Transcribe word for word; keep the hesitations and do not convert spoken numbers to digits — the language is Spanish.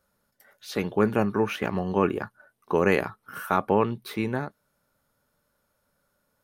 Se encuentra en Rusia, Mongolia, Corea, Japón, China.